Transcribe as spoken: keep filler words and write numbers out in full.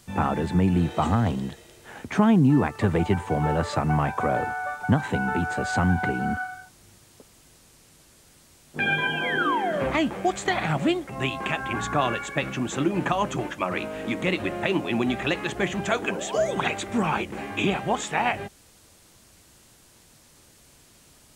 powders may leave behind. Try new activated formula Sun Micro. Nothing beats a sun clean. Hey, what's that, Alvin? The Captain Scarlet Spectrum Saloon car torch, Murray. You get it with Penguin when you collect the special tokens. Oh, that's bright. Yeah, what's that?